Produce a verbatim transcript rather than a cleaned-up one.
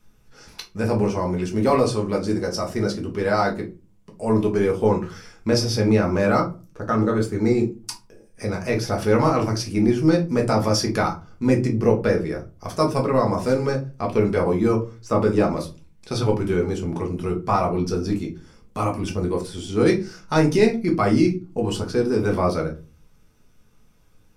Δεν θα μπορούσαμε να μιλήσουμε για όλα τα σερβοπλατζίδικα της Αθήνας και του Πειραιά και όλων των περιοχών μέσα σε μία μέρα. Θα κάνουμε κάποια στιγμή ένα έξτρα αφιέρωμα, αλλά θα ξεκινήσουμε με τα βασικά, με την προπαίδεια. Αυτά που θα πρέπει να μαθαίνουμε από το νηπιαγωγείο στα παιδιά μας. Σας έχω πει ότι εμείς ο μικρός μου τρώει πάρα πολύ τζατζίκι, πάρα πολύ σημαντικό αυτή στη ζωή, αν και οι παλιοί, όπως θα ξέρετε, δεν βάζανε.